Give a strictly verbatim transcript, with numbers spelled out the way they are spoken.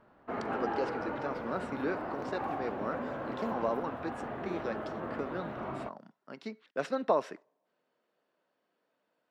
Le podcast que vous écoutez en ce moment, c'est le concept numéro un, dans lequel on va avoir une petite thérapie commune ensemble. Okay? La semaine passée,